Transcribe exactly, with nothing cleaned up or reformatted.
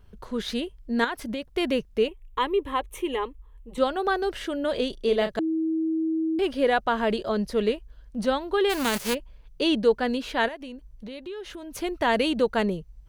খুশি, নাচ দেখতে দেখতে আমি ভাবছিলাম জনমানবশূন্য এই এলাকা, ঘেরা পাহাড়ি অঞ্চলে, জঙ্গলের মাঝে এই দোকানি সারাদিন রেডিও শুনছেন তার এই দোকানে।